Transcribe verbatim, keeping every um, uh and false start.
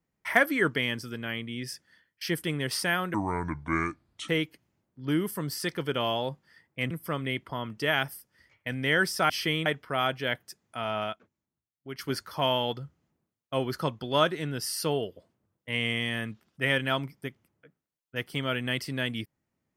heavier bands of the nineties, shifting their sound around a bit. Take Lou from Sick of It All and from Napalm Death, and their side project, uh, which was called, oh, it was called Blood in the Soul, and they had an album that that came out in nineteen ninety.